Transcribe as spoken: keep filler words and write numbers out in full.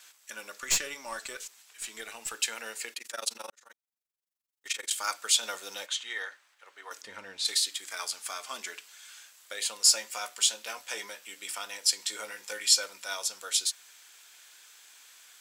In an appreciating market, if you can get a home for two hundred fifty thousand dollars right now, appreciates five percent over the next year, it'll be worth two hundred sixty-two thousand five hundred dollars. Based on the same five percent down payment, you'd be financing two hundred thirty-seven thousand dollars versus